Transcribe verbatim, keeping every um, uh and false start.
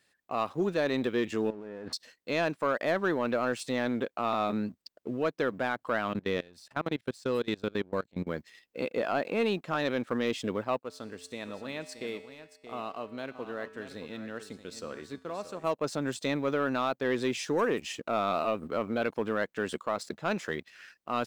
uh, who that individual is, and for everyone to understand um, what their background is, how many facilities are they working with. Uh, any kind of information that would help us understand the landscape uh, of medical directors in, in nursing facilities. It could also help us understand whether or not there is a shortage uh, of, of medical directors across the country. Uh,